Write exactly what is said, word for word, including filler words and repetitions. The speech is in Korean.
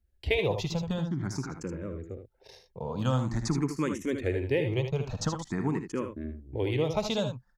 케인 없이 챔피언스 결승 갔잖아요. 그래서 어, 이런 대체 공격수만 있으면 되는데 유렌테를 대책 없이 내보냈죠. 음. 뭐 이런 사실은